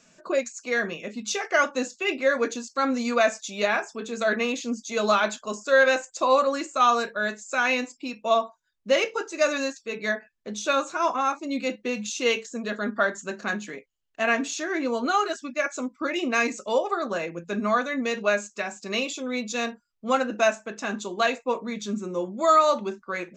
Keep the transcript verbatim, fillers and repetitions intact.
Earthquakes scare me. If you check out this figure, which is from the U S G S, which is our nation's geological service, totally solid earth science people, they put together this figure. It shows how often you get big shakes in different parts of the country. And I'm sure you will notice we've got some pretty nice overlay with the northern Midwest destination region, one of the best potential lifeboat regions in the world with great